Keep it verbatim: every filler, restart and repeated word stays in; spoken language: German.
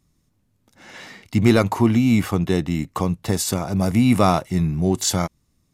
Die Melancholie, von der die Contessa Almaviva in Mozart